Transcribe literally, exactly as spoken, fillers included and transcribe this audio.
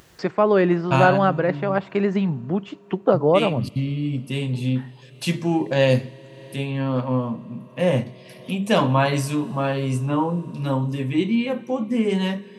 Você falou, eles usaram ah, a brecha, eu acho que eles embutem tudo agora, entendi, mano. Entendi, entendi. Tipo, é, tem uh, uh, é, então, mas, mas não, não deveria poder, né?